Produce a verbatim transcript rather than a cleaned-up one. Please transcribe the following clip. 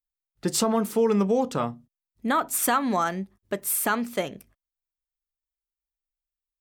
Did someone fall in the water? Not someone, but something.